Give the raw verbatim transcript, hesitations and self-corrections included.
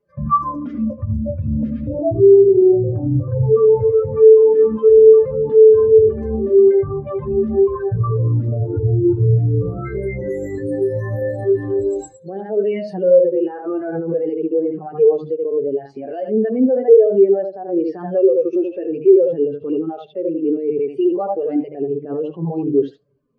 Buenas tardes, saludos de Pilar. Bueno, en nombre del equipo de informativos de COPE de la Sierra. El Ayuntamiento de Valladolid está revisando los usos permitidos en los polígonos P veintinueve y P cinco, actualmente calificados como industriales.